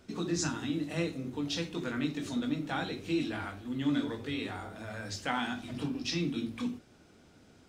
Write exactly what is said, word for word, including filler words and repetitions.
L'ecodesign è un concetto veramente fondamentale che l'Unione Europea eh, sta introducendo in tutti